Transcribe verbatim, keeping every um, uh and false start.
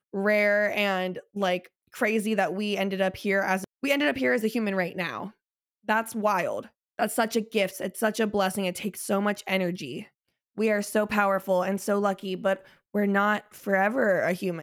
rare and like crazy that we ended up here as we ended up here as a human right now. That's wild. That's such a gift. It's such a blessing. It takes so much energy. We are so powerful and so lucky, but we're not forever a human.